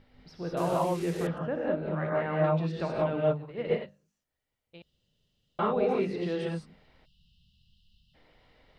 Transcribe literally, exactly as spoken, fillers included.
with all these different symptoms right now, we just don't know what it is. And always just